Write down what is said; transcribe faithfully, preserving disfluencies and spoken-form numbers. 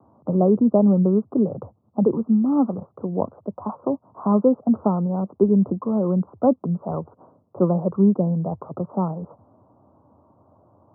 The lady then removed the lid, and it was marvellous to watch the castle, houses, and farmyards begin to grow and spread themselves till they had regained their proper size.